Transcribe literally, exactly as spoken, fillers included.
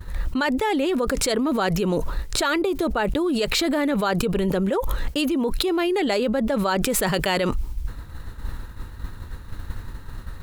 మద్దాలే ఒక చర్మవాద్యము. చాండేతో పాటు యక్షగాన వాద్య బృందంలో ఇది ముఖ్యమైన లయబద్ధ వాద్య సహకారం.